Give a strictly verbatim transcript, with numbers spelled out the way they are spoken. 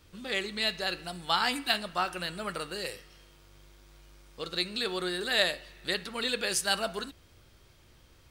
ரொம்ப எளிமையாக தான் இருக்குது. நம்ம வாங்கி தாங்க பார்க்கணும், என்ன பண்ணுறது. ஒருத்தர் இங்கிலீஷ் ஒரு இதில் வேற்றுமொழியில் பேசினார்னா புரிஞ்சு